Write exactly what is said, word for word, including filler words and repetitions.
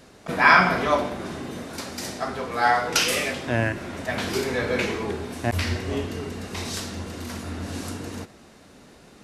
đám là vô năm chục lao thì dễ à chẳng cứ lên lên đủ